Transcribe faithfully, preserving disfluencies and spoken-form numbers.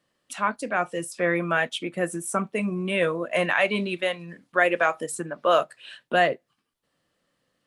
talked about this very much because it's something new. And I didn't even write about this in the book, but